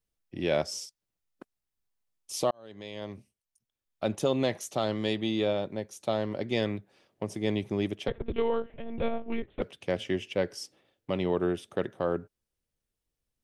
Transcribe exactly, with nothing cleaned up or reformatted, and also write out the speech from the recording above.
Yes. Sorry, man. Until next time, maybe uh next time again, once again you can leave a check at the door and uh we accept cashier's checks, money orders, credit card.